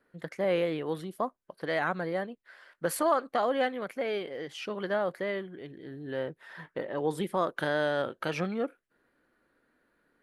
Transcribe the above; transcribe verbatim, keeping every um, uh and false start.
انت تلاقي وظيفة وتلاقي عمل يعني. بس هو انت اقول يعني ما تلاقي الشغل ده وتلاقي ال... ال... ال... وظيفة ك... كجونيور.